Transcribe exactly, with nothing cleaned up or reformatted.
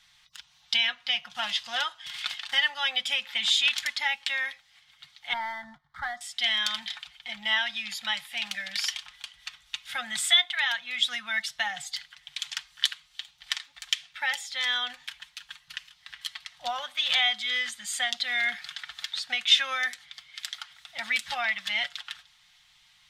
damp decoupage glue. Then I'm going to take this sheet protector and press down, and now use my fingers. From the center out usually works best. Press down all of the edges, the center, just make sure every part of it